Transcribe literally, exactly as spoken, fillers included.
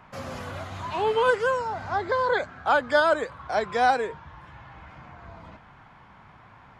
Oh my God, I got it, I got it, I got it.